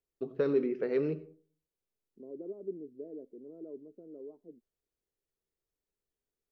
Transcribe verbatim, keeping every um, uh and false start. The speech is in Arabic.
مهتم بيه، فاهمني؟ ما هو ده بقى بالنسبة لك، انما لو مثلا لو واحد